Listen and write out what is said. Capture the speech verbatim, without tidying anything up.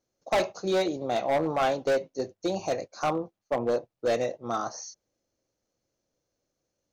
quite clear in my own mind that the thing had come from the planet Mars.